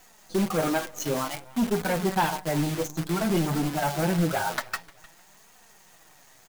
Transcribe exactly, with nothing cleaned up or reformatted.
Chico è un'azione in cui prende parte all'investitura del nuovo imperatore Mughal.